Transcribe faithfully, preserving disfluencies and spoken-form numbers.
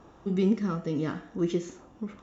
bin kind of thing ya which is